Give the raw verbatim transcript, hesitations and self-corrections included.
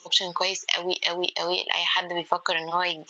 اوبشن كويس قوي قوي قوي لاي حد بيفكر ان هو